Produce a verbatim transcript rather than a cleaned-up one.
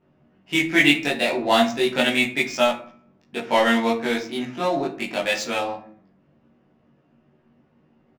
He predicted that once the economy picks up, the foreign workers inflow would pick up as well.